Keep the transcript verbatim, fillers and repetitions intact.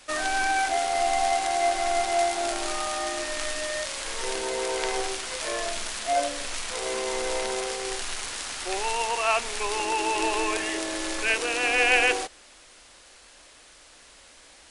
noi